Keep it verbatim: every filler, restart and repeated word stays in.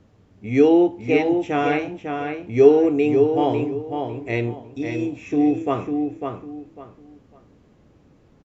Yeo Kian Chai, Yeo Ning Hong, and Ye Shufang.